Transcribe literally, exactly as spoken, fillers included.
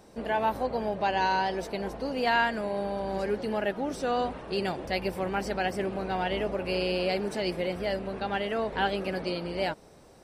Un trabajo como para los que no estudian o el último recurso y no, o sea, hay que formarse para ser un buen camarero porque hay mucha diferencia de un buen camarero a alguien que no tiene ni idea.